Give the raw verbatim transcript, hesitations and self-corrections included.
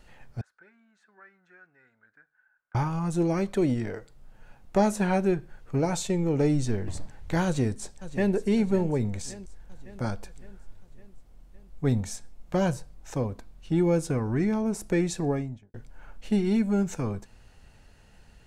A space ranger named Buzz Lightyear. Buzz had flashing lasers, gadgets, and even wings. But wings. Buzz thought he was a real space ranger. He even thought